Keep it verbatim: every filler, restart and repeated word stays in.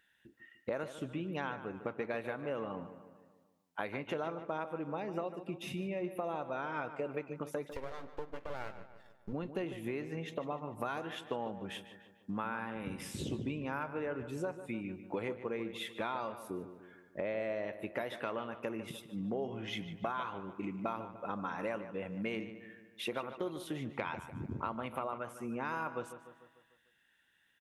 Era subir em árvore para pegar jamelão. A gente olhava para a árvore mais alta que tinha e falava, ah, eu quero ver quem consegue chegar um pouco naquela árvore. Muitas vezes a gente tomava vários tombos, mas subir em árvore era o desafio. Correr por aí descalço, é, ficar escalando aqueles morros de barro, aquele barro amarelo, vermelho. Chegava todo sujo em casa. A mãe falava assim, ah, você...